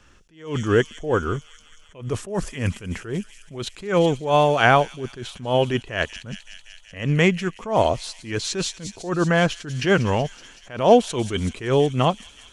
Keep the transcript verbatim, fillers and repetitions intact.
Theodoric Porter of the fourth Infantry was killed while out with a small detachment, and Major Cross, the assistant quartermaster general, had also been killed not